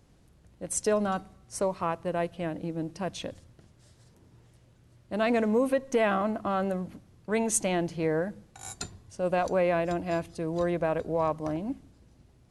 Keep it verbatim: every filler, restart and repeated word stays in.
It's still not so hot that I can't even touch it. And I'm going to move it down on the ring stand here, so that way I don't have to worry about it wobbling.